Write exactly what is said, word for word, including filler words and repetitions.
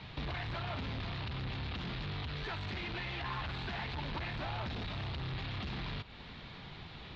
Just keep me out of sight.